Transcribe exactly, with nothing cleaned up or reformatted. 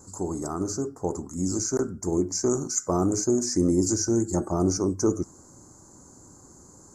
koreanische, portugiesische, deutsche, spanische, chinesische, japanische und türkische.